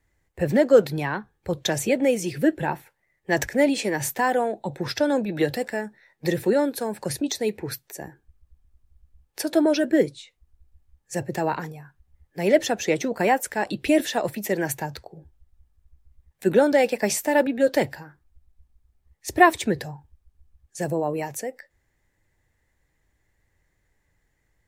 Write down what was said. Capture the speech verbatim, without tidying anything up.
Pewnego dnia, podczas jednej z ich wypraw, natknęli się na starą, opuszczoną bibliotekę dryfującą w kosmicznej pustce. Co to może być? Zapytała Ania, najlepsza przyjaciółka Jacka i pierwsza oficer na statku. Wygląda jak jakaś stara biblioteka. Sprawdźmy to, zawołał Jacek.